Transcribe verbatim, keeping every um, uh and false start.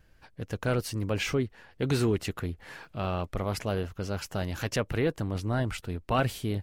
Это кажется небольшой экзотикой православия в Казахстане, хотя при этом мы знаем, что епархии